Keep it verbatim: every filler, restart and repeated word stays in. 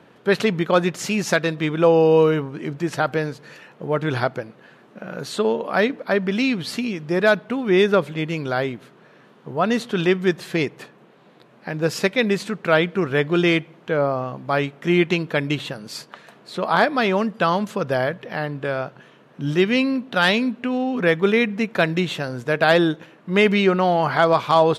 especially because it sees certain people, oh, if, if this happens, what will happen? Uh, so I, I believe, see, there are two ways of leading life. One is to live with faith, and the second is to try to regulate uh, by creating conditions. So I have my own term for that, and uh, living, trying to regulate the conditions, that I'll maybe, you know, have a house